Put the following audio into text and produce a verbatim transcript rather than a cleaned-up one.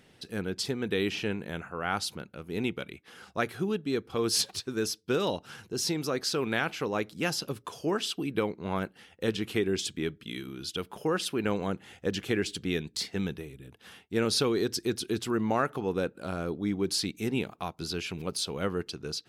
and intimidation and harassment of anybody. Like, who would be opposed to this bill? This seems like so natural. Like, yes, of course we don't want educators to be abused. Of course we don't want educators to be intimidated. You know, so it's it's it's remarkable that uh, we would see any opposition whatsoever to this